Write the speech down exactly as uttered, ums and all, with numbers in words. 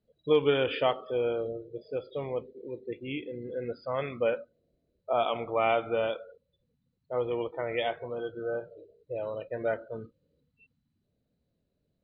a little bit of shock to the system with, with the heat and, and the sun, but uh, I'm glad that I was able to kind of get acclimated to that. Yeah, when I came back from